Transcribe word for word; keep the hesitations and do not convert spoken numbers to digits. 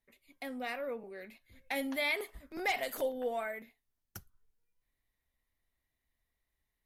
and lateral ward, and then medical ward.